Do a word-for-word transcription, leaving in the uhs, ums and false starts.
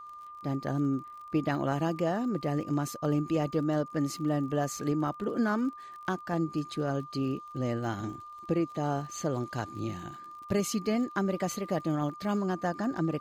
Dan dalam bidang olahraga, medali emas Olimpiade Melbourne seribu sembilan ratus lima puluh enam akan dijual di lelang. Berita selengkapnya. Presiden Amerika Serikat Donald Trump mengatakan Amerika